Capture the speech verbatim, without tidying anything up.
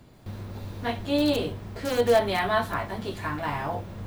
แม็กกี้คือเดือนนี้มาสายตั้งกี่ครั้งแล้ว